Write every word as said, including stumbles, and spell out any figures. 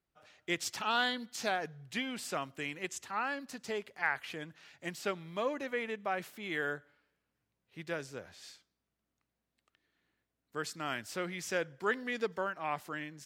It's time to do something. It's time to take action. And so motivated by fear, he does this. Verse nine, so he said, bring me the burnt offerings